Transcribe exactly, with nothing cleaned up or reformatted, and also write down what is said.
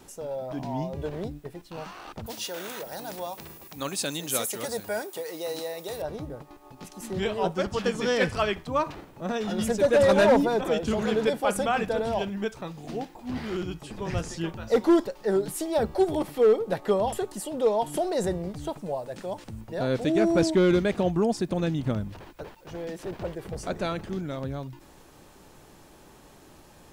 Euh, de nuit. En, de nuit, effectivement. Par contre, Shiryu, il n'y a rien à voir. Non, lui, c'est un ninja. C'est que des punks, et il y, y a un gars, il arrive. Qu'est-ce qu'il s'est Mais en fait, il essaie peut-être avec toi. Hein, il ah, c'est peut-être un ami. En fait. Il te voulait peut-être pas de mal, et toi, tu viens de lui mettre un gros coup de, de tube en acier. Écoute, euh, s'il y a un couvre-feu, d'accord, ceux qui sont dehors sont mes ennemis, sauf moi, d'accord. euh, Fais gaffe, parce que le mec en blond, c'est ton ami quand même. Je vais essayer de pas le défoncer. Ah, t'as un clown là, regarde.